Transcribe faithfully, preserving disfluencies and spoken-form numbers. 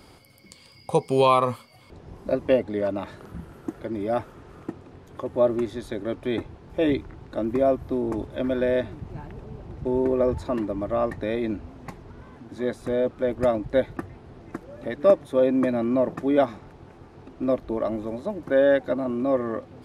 Khopwar dalpek liana kania Khopwar V C secretary hey kandial tu M L A ulal chanda maral te in jese playground te hey top so in men an nor puya nor tur ang zong zong te kanan nor